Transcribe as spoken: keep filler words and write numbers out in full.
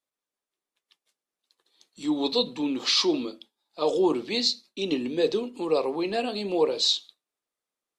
Yewweḍ-d unekcum aɣurbiz, inelmaden ur ṛwin ara imuras.